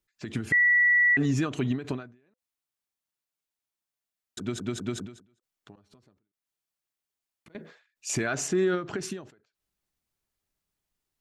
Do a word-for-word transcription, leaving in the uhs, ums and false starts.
C'est que tu veux faire analyser entre guillemets ton A D N. De, de, de, de, de, pour l'instant, c'est un peu... C'est assez euh, précis en fait.